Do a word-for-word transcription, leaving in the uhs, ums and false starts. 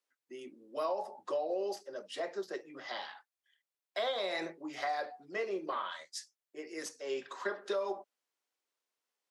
the wealth goals and objectives that you have. And we have mini mines. It is a crypto